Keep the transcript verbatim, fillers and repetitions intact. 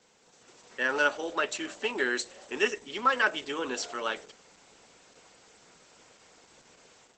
And I'm going to hold my two fingers, and this, you might not be doing this for like